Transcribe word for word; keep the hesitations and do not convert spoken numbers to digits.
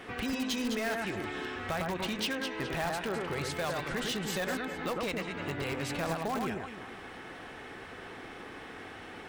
P E G Matthew, Bible teacher and pastor of Grace Valley Christian Center, located in Davis, California.